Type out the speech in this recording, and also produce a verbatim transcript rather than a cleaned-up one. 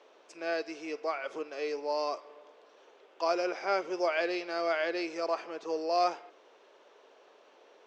إسناده ضعف أيضا. قال الحافظ علينا وعليه رحمة الله: